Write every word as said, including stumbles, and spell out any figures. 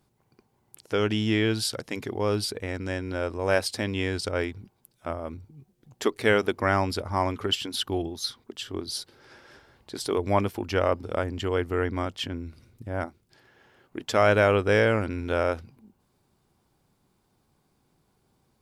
thirty years, I think it was, and then uh, the last ten years I um, took care of the grounds at Holland Christian Schools, which was just a wonderful job that I enjoyed very much, and yeah, retired out of there and uh,